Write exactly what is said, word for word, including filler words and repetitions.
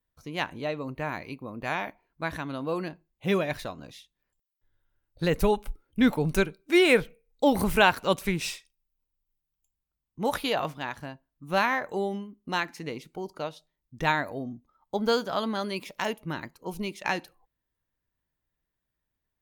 Ja, jij woont daar, ik woon daar. Waar gaan we dan wonen? Heel ergens anders. Let op, nu komt er weer ongevraagd advies. Mocht je je afvragen, waarom maakt ze deze podcast? Daarom. Omdat het allemaal niks uitmaakt of niks uit